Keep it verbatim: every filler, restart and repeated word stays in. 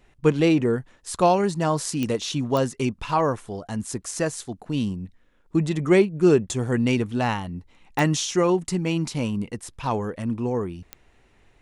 But later, scholars now see that she was a powerful and successful queen who did great good to her native land and strove to maintain its power and glory.